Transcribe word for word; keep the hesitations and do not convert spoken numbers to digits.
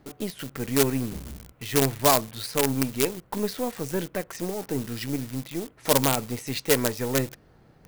e Superiorinho. João Valdo São Miguel começou a fazer taximoto em dois mil e vinte e um, formado em sistemas elétricos